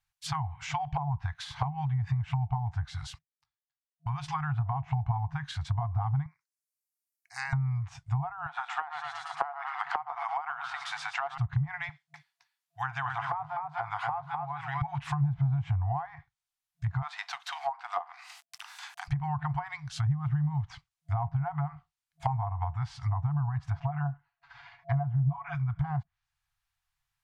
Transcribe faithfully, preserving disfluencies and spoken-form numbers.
So, Shoal Politics. How old do you think Shoal Politics is? Well, this letter is about Shoal Politics. It's about davening. And the letter is addressed, the letter seems to address the community where there was a chazan, and the chazan was removed from his position. Why? Because he took too long to daven. And people were complaining, so he was removed. The Alter Rebbe found out about this, and the Alter Rebbe writes this letter. And as we've noted in the past,